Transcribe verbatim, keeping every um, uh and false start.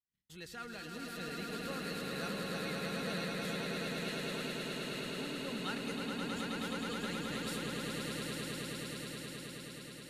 Les habla Luis Federico Torres, le damos la bienvenida a la Mundo Marketing.